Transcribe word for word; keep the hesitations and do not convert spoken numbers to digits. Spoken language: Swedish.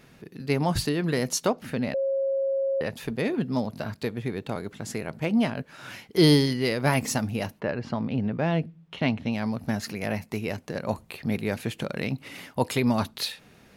Det måste ju bli ett stopp för det. Ett förbud mot att överhuvudtaget placera pengar i verksamheter som innebär kränkningar mot mänskliga rättigheter och miljöförstöring och klimat